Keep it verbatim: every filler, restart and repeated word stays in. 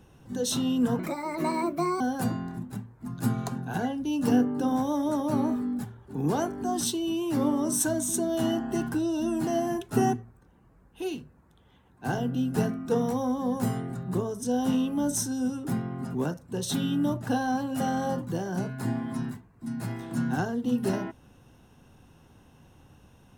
私の体ありがとう、私を支えてくれて、Hey! ありがとうございます。私の体ありがとう